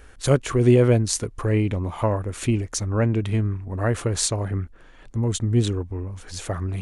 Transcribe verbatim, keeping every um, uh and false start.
Such were the events that preyed on the heart of Felix and rendered him, when I first saw him, the most miserable of his family.